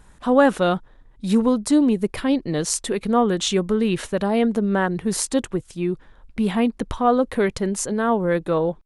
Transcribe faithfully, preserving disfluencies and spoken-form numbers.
However, you will do me the kindness to acknowledge your belief that I am the man who stood with you behind the parlor curtains an hour ago."